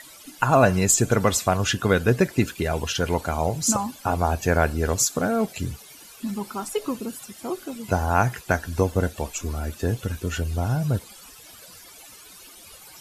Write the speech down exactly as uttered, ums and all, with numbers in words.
Ale nie ste trebárs fanúšikovia detektívky alebo Sherlocka Holmesa no. a máte radi rozprávky. Nebo klasiku proste celkovo. Tak, tak dobre počúvajte, pretože máme